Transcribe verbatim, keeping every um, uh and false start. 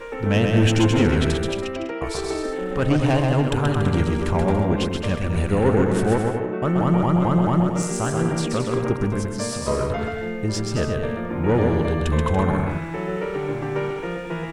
The man who stood nearest, but he had no time to give the call which the captain had ordered, for one, one, one, one, one silent stroke of the prince's sword, his head rolled into a corner.